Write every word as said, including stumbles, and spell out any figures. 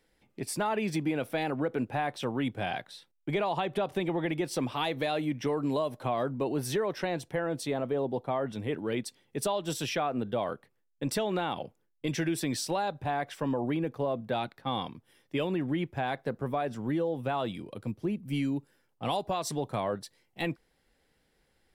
It's not easy being a fan of ripping packs or repacks. We get all hyped up thinking we're going to get some high-value Jordan Love card, but with zero transparency on available cards and hit rates, it's all just a shot in the dark. Until now, introducing Slab Packs from arena club dot com, the only repack that provides real value, a complete view on all possible cards, and